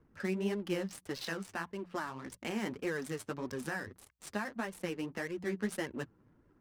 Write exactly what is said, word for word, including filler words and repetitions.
premium gifts to show-stopping flowers, and irresistible desserts. Start by saving thirty-three percent with